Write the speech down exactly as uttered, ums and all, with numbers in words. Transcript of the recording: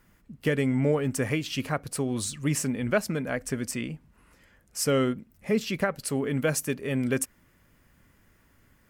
getting more into H G Capital's recent investment activity. So H G Capital invested in Lit-